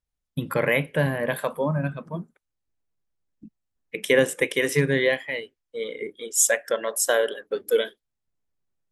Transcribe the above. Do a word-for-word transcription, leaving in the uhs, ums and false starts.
Incorrecta, era Japón, era Japón. Te quieres, te quieres ir de viaje y, y- y exacto, no sabes la cultura.